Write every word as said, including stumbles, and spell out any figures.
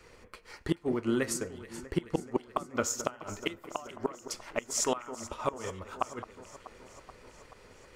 People would listen. People would understand. If I wrote a slam poem, I would